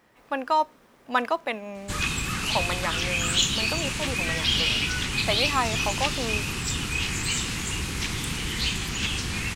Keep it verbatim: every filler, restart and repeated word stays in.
มันก็มันก็เป็นของมันอย่างหนึ่งมันก็มีข้อดีของมันอย่างหนึ่งแต่ที่ไทยเขาก็คือ